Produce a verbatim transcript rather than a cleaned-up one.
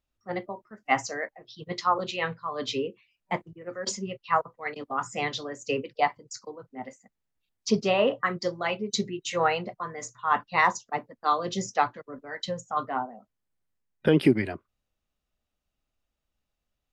clinical professor of hematology oncology at the University of California, Los Angeles, David Geffen School of Medicine. Today, I'm delighted to be joined on this podcast by pathologist Doctor Roberto Salgado. Thank you, Mira.